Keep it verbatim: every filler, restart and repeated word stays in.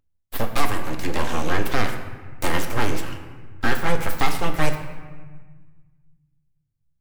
So everyone can get home on time. Ask Ranger. I find professional grade